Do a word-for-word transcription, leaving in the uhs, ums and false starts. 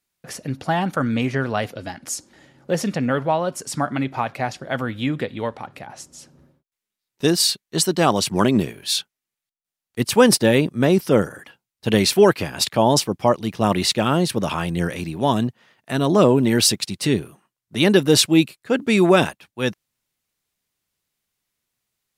and plan for major life events. Listen to NerdWallet's Smart Money Podcast wherever you get your podcasts. This is the Dallas Morning News. It's Wednesday, May third. Today's forecast calls for partly cloudy skies with a high near eighty-one and a low near sixty-two. The end of this week could be wet with